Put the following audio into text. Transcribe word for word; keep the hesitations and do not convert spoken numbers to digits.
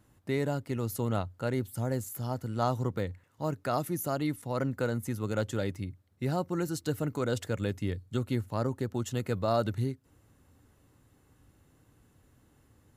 تیرہ کلو سونا، قریب ساڑھے سات لاکھ روپے اور کافی ساری فورن کرنسیز وغیرہ چرائی تھی۔ یہاں پولیس اسٹیفن کو اریسٹ کر لیتی ہے، جو کہ فاروق کے پوچھنے کے بعد بھی